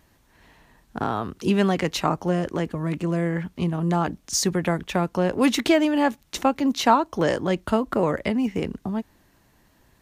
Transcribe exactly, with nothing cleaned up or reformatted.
Um, even like a chocolate, like a regular, you know, not super dark chocolate, which you can't even have fucking chocolate, like cocoa or anything. Oh my